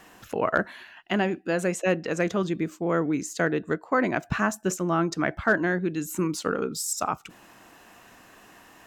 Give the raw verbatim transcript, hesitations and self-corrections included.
for. And I, as I said, as I told you before we started recording, I've passed this along to my partner who did some sort of software